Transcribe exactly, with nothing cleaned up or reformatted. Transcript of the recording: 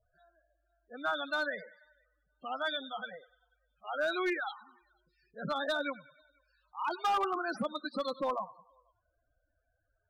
എല്ലാം കണ്ടാലേ തല കണ്ടാലേ ഹല്ലേലൂയ. ഏതായാലും ആത്മാവുള്ളവനെ സംബന്ധിച്ചിടത്തോളം